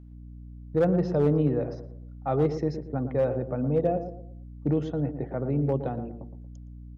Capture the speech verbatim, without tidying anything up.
Grandes avenidas, a veces flanqueadas de palmeras, cruzan este jardín botánico.